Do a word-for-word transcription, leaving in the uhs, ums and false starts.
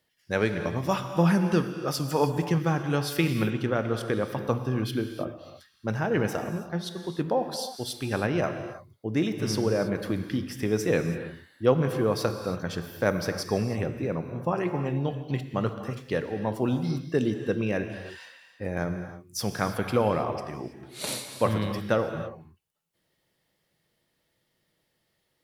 När jag var yngre, bara, va? Vad hände? Alltså, vad, vilken värdelös film eller vilken värdelös spel? Jag fattar inte hur det slutar. Men här är det så här, jag kanske ska gå tillbaks och spela igen. Och det är lite mm. så det är med Twin Peaks tv-serien. Jag och min fru har sett den kanske fem, sex gånger helt igenom. Och varje gång är det något nytt man upptäcker. Och man får lite, lite mer eh, som kan förklara alltihop. Bara för att mm. du tittar om.